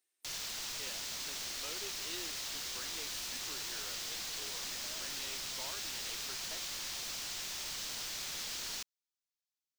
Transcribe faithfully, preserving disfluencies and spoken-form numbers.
Yeah, because the motive is to bring a superhero in Thor, bring a guardian, a protector.